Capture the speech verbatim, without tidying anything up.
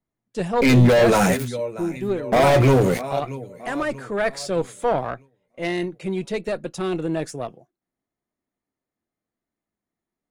to help in your life. Who do it right. All glory. Uh, glory. Am I correct so far? And can you take that baton to the next level?